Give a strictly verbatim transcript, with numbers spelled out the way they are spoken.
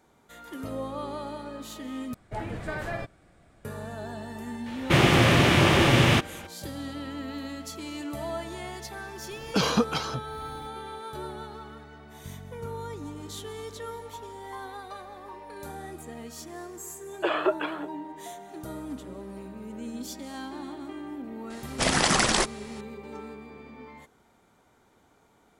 若是拾起落叶唱起歌，落叶水中飘，满载相思梦，梦中与你相偎。